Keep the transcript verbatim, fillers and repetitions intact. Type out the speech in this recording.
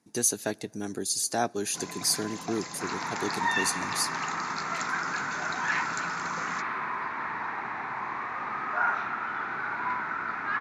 Disaffected members established the Concerned Group for Republican Prisoners.